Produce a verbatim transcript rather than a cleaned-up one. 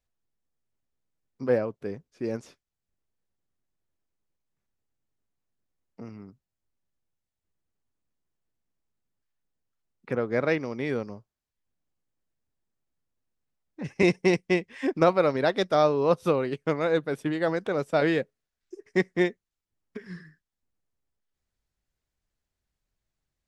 Vea usted, ciencia. Ujú. Creo que es Reino Unido, ¿no? No, pero mira que estaba dudoso, porque yo no- específicamente no sabía.